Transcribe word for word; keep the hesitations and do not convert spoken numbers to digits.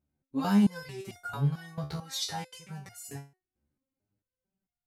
ワイナリーで考え事をしたい気分です。